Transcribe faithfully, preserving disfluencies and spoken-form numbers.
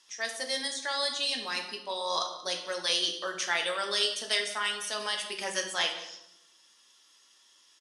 interested in astrology and why people like relate or try to relate to their sign so much, because it's like